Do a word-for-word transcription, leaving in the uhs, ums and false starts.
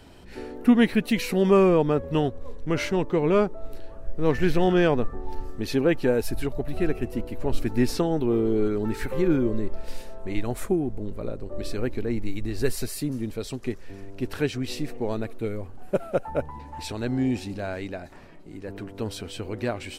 Tous mes critiques sont morts maintenant. Moi je suis encore là, alors je les emmerde. Mais c'est vrai que c'est toujours compliqué la critique. Quelquefois on se fait descendre, euh, on est furieux, on est... mais il en faut. Bon voilà, donc, mais c'est vrai que là il, il les assassine d'une façon qui est, qui est très jouissive pour un acteur. Il s'en amuse, il a, il, a, il a tout le temps ce, ce regard justement.